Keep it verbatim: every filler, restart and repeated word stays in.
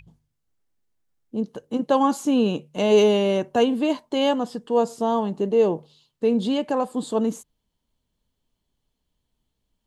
Ent- Então, assim, é, tá invertendo a situação, entendeu? Tem dia que ela funciona em